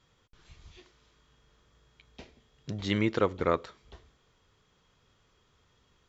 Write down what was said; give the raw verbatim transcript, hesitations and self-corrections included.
димитровград